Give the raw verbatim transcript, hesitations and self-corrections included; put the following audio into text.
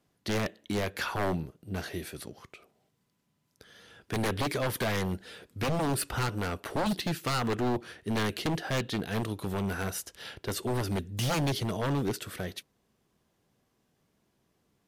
der eher kaum nach Hilfe sucht. Wenn der Blick auf deinen Bindungspartner positiv war, aber du in deiner Kindheit den Eindruck gewonnen hast, dass irgendwas mit dir nicht in Ordnung ist, du vielleicht